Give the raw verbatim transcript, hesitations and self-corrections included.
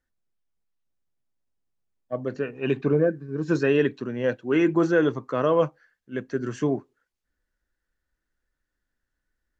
طب بت... الكترونيات بتدرسوا زي ايه الكترونيات، وايه الجزء اللي في الكهرباء اللي بتدرسوه؟